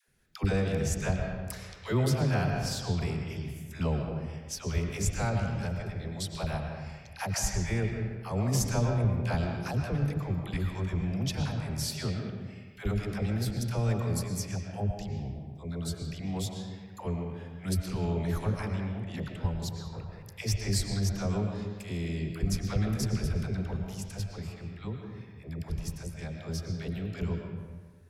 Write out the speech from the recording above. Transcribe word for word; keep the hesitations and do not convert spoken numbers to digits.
Hola de bienestar. Hoy vamos a hablar sobre el flow, sobre esta habilidad que tenemos para acceder a un estado mental altamente complejo de mucha atención, pero que también es un estado de conciencia óptimo, donde nos sentimos con nuestro mejor ánimo y actuamos mejor. Este es un estado que principalmente se presenta en deportistas, por ejemplo, en deportistas de alto desempeño, pero